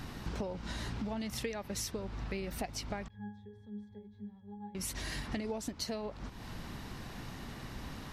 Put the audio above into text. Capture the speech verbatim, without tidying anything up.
Paul. One in three of us will be affected by cancer at some stage in our lives, and it wasn't till